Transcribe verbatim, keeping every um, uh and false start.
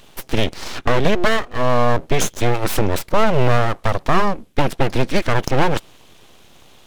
три. Либо э, пишите смс на портал пять пять три три, короткий номер